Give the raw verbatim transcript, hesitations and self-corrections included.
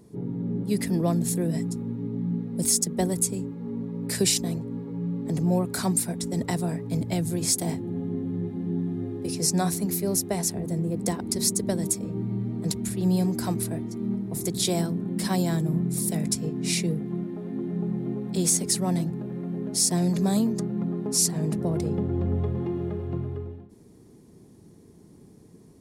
you can run through it with stability, cushioning, and more comfort than ever in every step. Because nothing feels better than the adaptive stability and premium comfort of the Gel Kayano thirty shoe. Asics Running. Sound mind, sound body.